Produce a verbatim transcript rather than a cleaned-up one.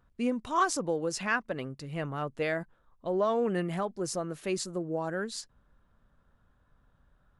The impossible was happening to him out there, alone and helpless on the face of the waters.